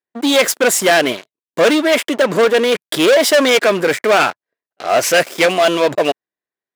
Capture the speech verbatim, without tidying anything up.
दि express याने परिवेष्टितभोजने केशमेकं दृष्ट्वा असह्यम् अन्वभवम्।